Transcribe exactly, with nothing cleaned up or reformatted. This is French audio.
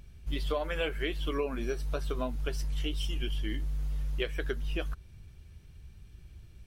Ils sont aménagés selon les espacements prescrits ci-dessus et à chaque bifurcation.